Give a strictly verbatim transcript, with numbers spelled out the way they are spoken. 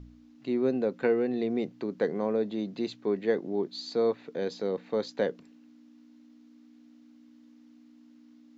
given the current limits to technology this project would serve as A first step